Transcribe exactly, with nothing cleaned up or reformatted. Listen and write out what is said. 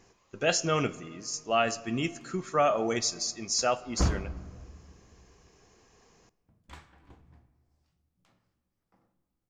The best known of these lies beneath Kufra Oasis in southeastern